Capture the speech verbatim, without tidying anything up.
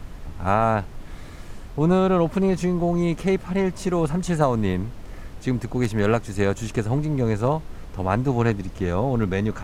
아, 오늘은 오프닝의 주인공이 케이 팔일칠오 삼칠사오님 지금 듣고 계시면 연락주세요. 주식회사 홍진경에서 더 만두 보내드릴게요. 오늘 메뉴